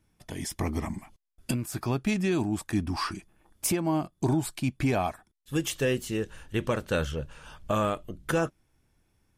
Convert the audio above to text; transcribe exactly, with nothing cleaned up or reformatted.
Это из программы. Энциклопедия русской души. Тема «Русский пиар». Вы читаете репортажи. А как